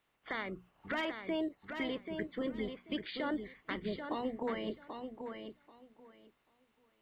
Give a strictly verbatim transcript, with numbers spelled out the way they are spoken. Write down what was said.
time writing split between his fiction and his ongoing ongoing ongoing